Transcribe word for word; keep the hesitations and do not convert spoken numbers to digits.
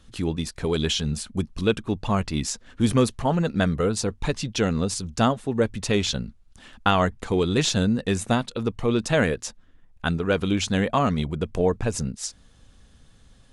fuel these coalitions with political parties whose most prominent members are petty journalists of doubtful reputation. Our coalition is that of the proletariat and the revolutionary army with the poor peasants.